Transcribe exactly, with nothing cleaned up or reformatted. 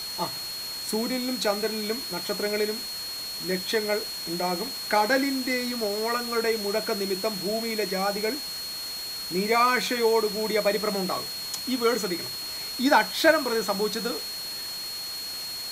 ആ സൂര്യനിലും ചന്ദ്രനിലും നക്ഷത്രങ്ങളിലും ലക്ഷ്യങ്ങൾ ഉണ്ടാകും. കടലിൻ്റെയും ഓളങ്ങളുടെയും മുഴക്ക നിമിത്തം ഭൂമിയിലെ ജാതികൾ നിരാശയോടുകൂടിയ പരിഭ്രമം ഉണ്ടാകും. ഈ വേർഡ് ശ്രദ്ധിക്കണം. ഇത് അക്ഷരം പ്രതി സംഭവിച്ചത്